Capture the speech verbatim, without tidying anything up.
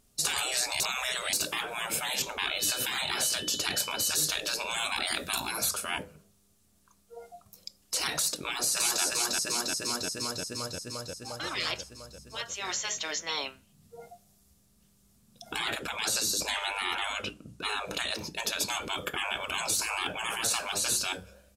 Start using it on ways to have more information about you, so if I asked it to text my sister, it doesn't know that yet, but I'll ask for it. Text my sister. Alright, what's your sister's name? I had to put my sister's name in there, and I would um, put it into its notebook, and it would understand that whenever I said my sister,